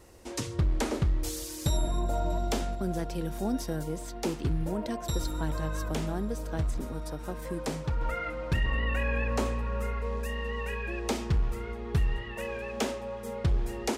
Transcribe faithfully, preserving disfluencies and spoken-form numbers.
Unser Telefonservice steht Ihnen montags bis freitags von neun bis dreizehn Uhr zur Verfügung.